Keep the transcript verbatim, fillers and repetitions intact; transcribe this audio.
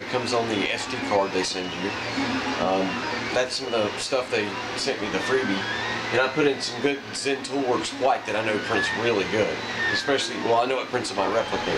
It comes on the S D card they send you. Um, that's some of the stuff they sent me, the freebie. And I put in some good Zen Toolworks white that I know prints really good. Especially, well, I know it prints in my replica